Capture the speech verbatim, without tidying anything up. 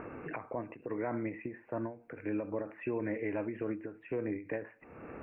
A quanti programmi esistano per l'elaborazione e la visualizzazione di testi